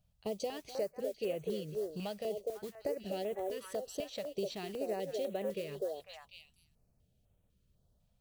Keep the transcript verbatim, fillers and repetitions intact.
अजातशत्रु के अधीन मगध उत्तर भारत का सबसे शक्तिशाली राज्य बन गया।